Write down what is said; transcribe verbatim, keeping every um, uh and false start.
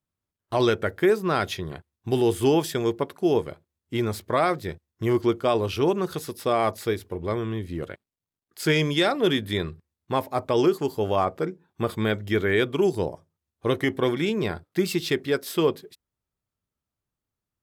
Але таке значення було зовсім випадкове і, насправді, не викликало жодних асоціацій з проблемами віри. Це ім'я Нуріддін мав аталих-вихователь Мехмед Гірея другого. Роки правління тисяча п'ятсот